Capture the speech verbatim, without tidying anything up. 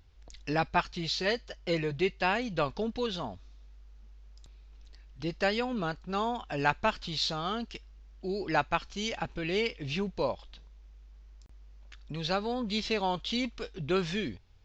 La partie sept est le détail d'un composant. Détaillons maintenant la partie cinq ou la partie appelée Viewport. Nous avons différents types de vues.